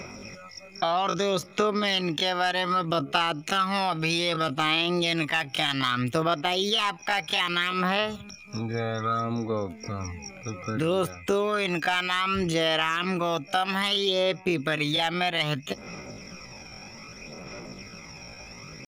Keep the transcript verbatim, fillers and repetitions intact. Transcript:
और दोस्तों मैं इनके बारे में बताता हूँ, अभी ये बताएंगे इनका क्या नाम। तो बताइए आपका क्या नाम है? जयराम गौतम। दोस्तों इनका नाम जयराम गौतम है, ये पिपरिया में रहते